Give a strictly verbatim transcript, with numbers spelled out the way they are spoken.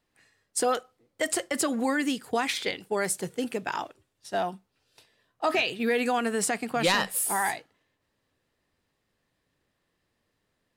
So it's a, it's a worthy question for us to think about. So, okay, you ready to go on to the second question? Yes. All right.